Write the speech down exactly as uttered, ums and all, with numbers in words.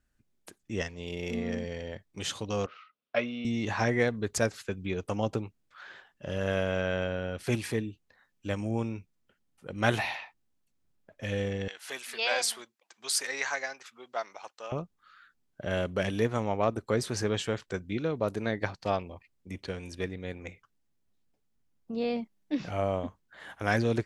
يعني مم. مش خضار، اي حاجه بتساعد في التتبيله. طماطم، آه فلفل، ليمون، ملح، آه فلفل بقى ياه. اسود. بصي اي حاجه عندي في البيت بعمل بحطها، آه بقلبها مع بعض كويس واسيبها شويه في التتبيله وبعدين اجي احطها على النار. دي بتبقى بالنسبه لي مية المية. ياه. اه. انا عايز اقول